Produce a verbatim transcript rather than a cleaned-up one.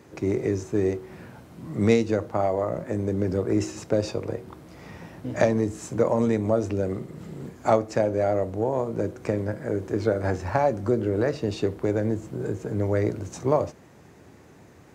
Turkey is the major power in the Middle East especially. Mm-hmm. And it's the only Muslim outside the Arab world that can, uh, Israel has had good relationship with, and it's, it's in a way it's lost.